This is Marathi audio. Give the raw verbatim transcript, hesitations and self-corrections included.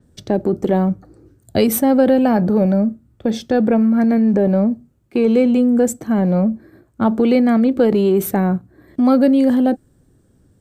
अष्टापुत्रा ऐसावर लाधोन त्वष्ट ब्रह्मानंदन केले लिंगस्थान आपुले नामी परियेसा. मग निघाला